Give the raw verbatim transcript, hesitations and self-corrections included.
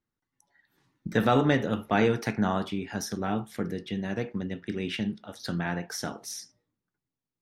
Development of biotechnology has allowed for the genetic manipulation of somatic cells.